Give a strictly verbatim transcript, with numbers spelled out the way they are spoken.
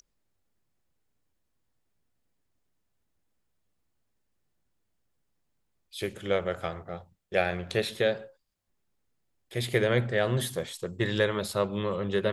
Teşekkürler be kanka. Yani keşke keşke demek de yanlış da işte birileri mesela bunu önceden